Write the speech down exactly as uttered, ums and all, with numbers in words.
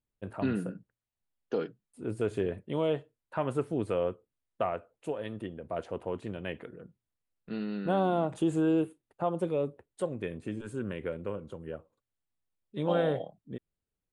跟Thompson，嗯，对，这这些，因为他们是负责打做 ending 的，把球投进的那个人。嗯，那其实他们这个重点其实是每个人都很重要，因为你